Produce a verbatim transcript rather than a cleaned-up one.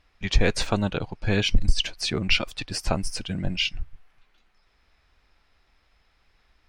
Die Mobilitätsferne der europäischen Institutionen schafft die Distanz zu den Menschen.